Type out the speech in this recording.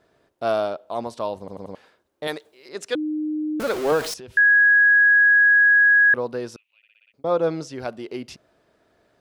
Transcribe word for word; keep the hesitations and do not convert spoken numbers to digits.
Uh, almost all of them. And it's good that it works. If in the old days of modems, you had the A T